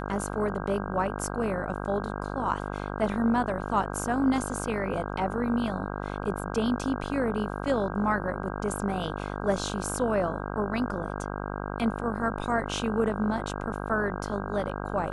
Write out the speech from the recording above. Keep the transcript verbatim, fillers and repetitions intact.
As for the big white square of folded cloth that her mother thought so necessary at every meal, its dainty purity filled Margaret with dismay lest she soil or wrinkle it, and for her part she would have much preferred to let it quite